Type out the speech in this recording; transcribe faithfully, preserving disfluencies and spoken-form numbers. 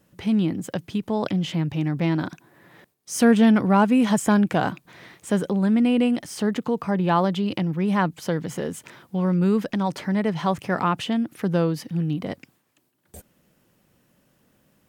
opinions of people in Champaign-Urbana. Surgeon Ravi Hasanka says eliminating surgical cardiology and rehab services will remove an alternative healthcare option for those who need it.